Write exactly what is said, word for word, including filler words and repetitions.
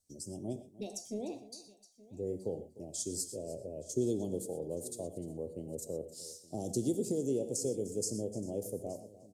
Isn't that right? That's correct. Very cool. Yeah, she's uh, uh, truly wonderful. I love talking and working with her. Uh, did you ever hear the episode of This American Life about